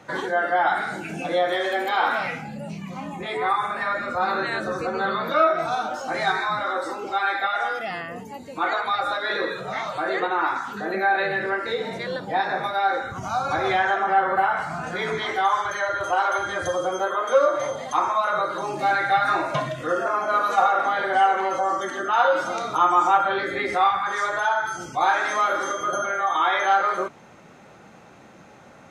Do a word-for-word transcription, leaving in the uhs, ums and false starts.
మరి అదేవిధంగా శ్రీ కామదేవత సారథ్య సందర్భంలో మరి అమ్మవారి సూముఖానే కాదు మఠం సభ్యులు మరి మన తల్లిగారైనటువంటి యాదమ్మ గారు మరి యాదమ్మ గారు కూడా శ్రీ శ్రీ కామదేవత సారథ్య శుభ సందర్భంలో అమ్మవారి సూముఖానే కాను రెండు వందల పదహారు రూపాయలు విరాళంగా సమర్పించున్నారు. ఆ మహాతల్లి శ్రీ కామదేవత వారిని వారి కుటుంబ సభ్యులను ఆయురారోగ్యం